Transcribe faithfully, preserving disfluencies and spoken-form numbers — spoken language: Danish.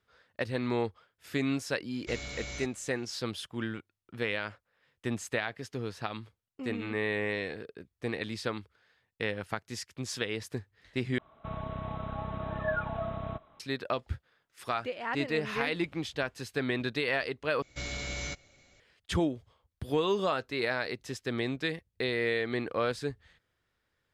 At han må finde sig i, at, at den sans, som skulle være den stærkeste hos ham, mm. den, øh, den er ligesom øh, faktisk den svageste. Det hører lidt op fra det, er det, det Heiligenstadt-testamente. Det er et brev. To brødre, det er et testamente, øh, men også